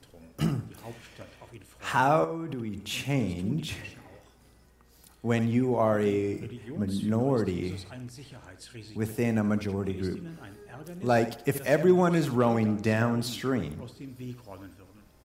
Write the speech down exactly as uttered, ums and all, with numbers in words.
How do we change when you are a minority within a majority group? Like, if everyone is rowing downstream,